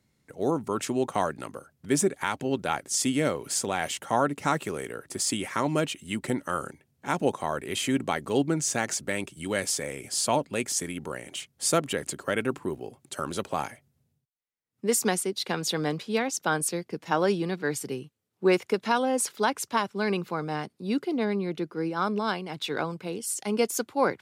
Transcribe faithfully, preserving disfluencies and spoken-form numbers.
or virtual card number. Visit apple.co slash card calculator to see how much you can earn. Apple Card issued by Goldman Sachs Bank U S A, Salt Lake City branch. Subject to credit approval. Terms apply. This message comes from N P R sponsor Capella University. With Capella's FlexPath learning format, you can earn your degree online at your own pace and get support